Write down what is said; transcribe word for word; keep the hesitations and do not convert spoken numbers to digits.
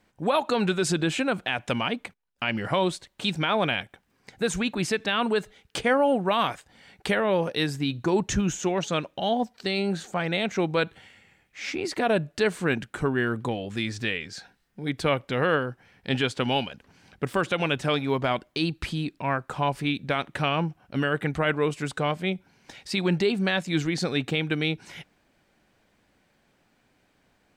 Welcome to this edition of At the Mic. I'm your host, Keith Malinak. This week we sit down with Carol Roth. Carol is the go-to source on all things financial, but she's got a different career goal these days. We talk to her in just a moment. But first I want to tell you about A P R coffee dot com, American Pride Roasters Coffee. See, when Dave Matthews recently came to me